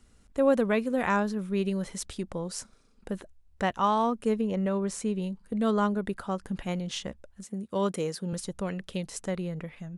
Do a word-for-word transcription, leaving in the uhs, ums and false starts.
There were the regular hours of reading with his pupils, but that all giving and no receiving could no longer be called companionship, as in the old days when Mister Thornton came to study under him.